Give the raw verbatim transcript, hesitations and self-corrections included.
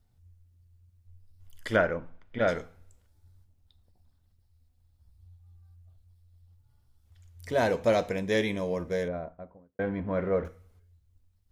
Claro, claro. Claro, para aprender y no volver a, a cometer el mismo error.